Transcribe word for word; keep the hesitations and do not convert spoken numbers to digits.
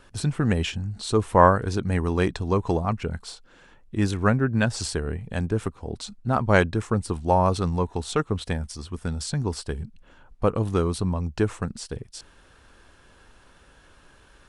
This information, so far as it may relate to local objects, is rendered necessary and difficult not by a difference of laws and local circumstances within a single state, but of those among different states.